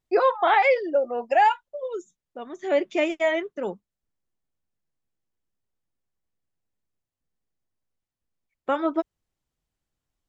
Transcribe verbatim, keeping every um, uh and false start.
¡Yo, mae! ¡Lo logramos! Vamos a ver qué hay adentro. Vamos, vamos.